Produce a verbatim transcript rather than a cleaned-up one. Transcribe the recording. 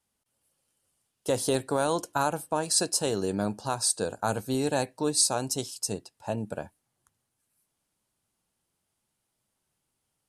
Gellir gweld arf maes y teulu mewn plaster ar fur Eglwys Sant Illtyd, Penbre.